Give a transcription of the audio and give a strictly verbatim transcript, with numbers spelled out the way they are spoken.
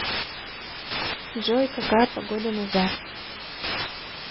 джой какая погода на завтра